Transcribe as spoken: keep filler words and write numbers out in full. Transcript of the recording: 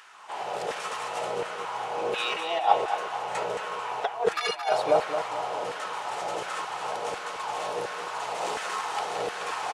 Yeah. That would be class, man.